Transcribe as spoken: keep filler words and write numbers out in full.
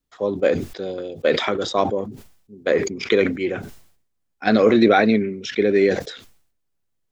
الأطفال بقت بقت حاجة صعبة، بقت مشكلة كبيرة. أنا already باعاني من المشكلة ديّة.